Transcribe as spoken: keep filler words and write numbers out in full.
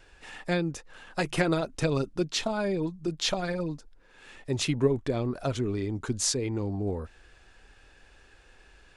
And I cannot tell it, the child, the child. And she broke down utterly and could say no more.